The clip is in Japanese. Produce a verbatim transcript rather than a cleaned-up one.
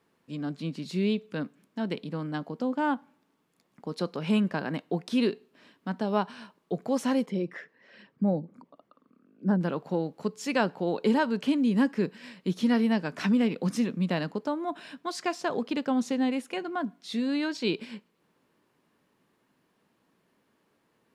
次のいちにちじゅういっぷんなので、いろんなことがこうちょっと変化がね起きる、または起こされていく、もうなんだろう、こうこっちがこう選ぶ権利なくいきなりなんか雷落ちるみたいなことももしかしたら起きるかもしれないですけれど、まあじゅうよじ